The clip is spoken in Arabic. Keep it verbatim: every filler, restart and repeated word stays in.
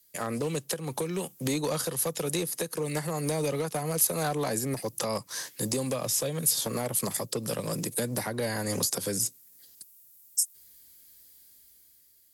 عندهم الترم كله، بيجوا اخر الفتره دي يفتكروا ان احنا عندنا درجات اعمال سنه، يلا عايزين نحطها، نديهم بقى assignments عشان نعرف نحط الدرجات دي. بجد حاجه يعني مستفزه.